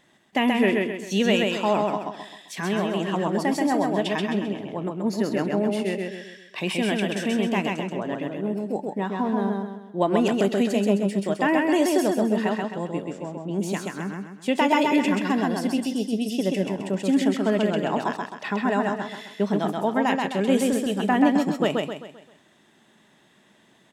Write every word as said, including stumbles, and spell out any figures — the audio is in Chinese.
但是极为 powerful 强有力哈。我们在现在我们的产品里面，我们公司有员工去培训了这个 training 带给中国的这个用户，然后呢，我们也会推荐用户去做。当然，类似的工具还有很多，比如说冥想啊。其实大家日常看到的 C B T、G B T 的这种就是精神科的这个疗法、谈话疗法，有很多 overlap， 就类似的地方，但是那个很贵。